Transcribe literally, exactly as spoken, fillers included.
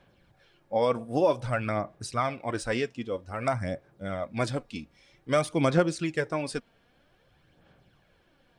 और वो अवधारणा इस्लाम और ईसाईयत की जो अवधारणा है मज़हब की, मैं उसको मज़हब इसलिए कहता हूँ, उसे